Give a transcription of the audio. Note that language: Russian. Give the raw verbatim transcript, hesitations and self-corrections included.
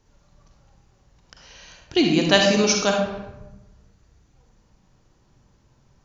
Привет, Афинушка.